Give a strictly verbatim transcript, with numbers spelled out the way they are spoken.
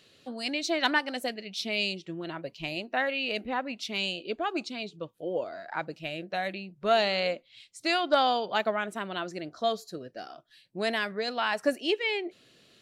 When it changed, I'm not going to say that it changed when I became thirty. It probably changed. It probably changed before I became thirty. But still, though, like around the time when I was getting close to it, though, when I realized, because even